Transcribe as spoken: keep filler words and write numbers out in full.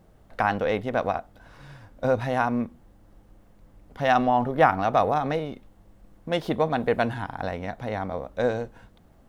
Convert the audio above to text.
การตัวเองที่แบบว่าเออพยายามพยายามมองทุกอย่างแล้วแบบว่าไม่ไม่คิดว่ามันเป็นปัญหาอะไรเงี้ยพยายามแบบว่าเออ